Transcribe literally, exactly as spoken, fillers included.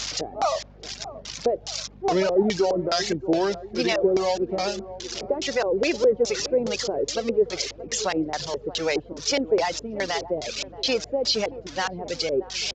But I mean, are you going back and forth with you know, each other all the time? Doctor Bill, we've lived just extremely close. Let me just ex explain that whole situation. Tinsley, I'd seen her that day. She had said she had, did not have a date.